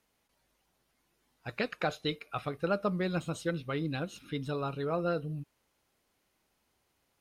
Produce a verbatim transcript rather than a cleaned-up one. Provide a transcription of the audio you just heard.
Aquest càstig afectarà també les nacions veïnes fins a l'arribada d'un bon acord.